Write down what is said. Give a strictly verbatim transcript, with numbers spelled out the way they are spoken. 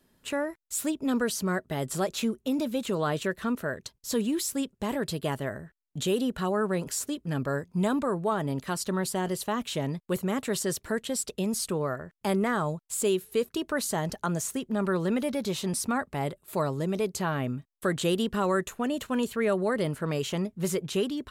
Sleep Number Smart Beds let you individualize your comfort so you sleep better together. J D Power ranks Sleep Number number one in customer satisfaction with mattresses purchased in-store. And now, save fifty percent on the Sleep Number Limited Edition Smart Bed for a limited time. For J D Power twenty twenty-three award information, visit j d